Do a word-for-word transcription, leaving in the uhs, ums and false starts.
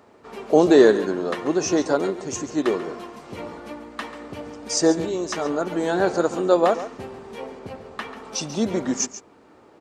Onu da yerle görüyorlar. Bu da şeytanın teşvikiyle oluyor. Sevgili insanlar dünyanın her tarafında var. Ciddi bir güç.